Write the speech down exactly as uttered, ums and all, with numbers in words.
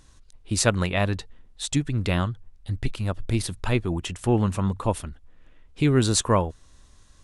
he suddenly added, stooping down and picking up a piece of paper which had fallen from the coffin. "Here is a scroll.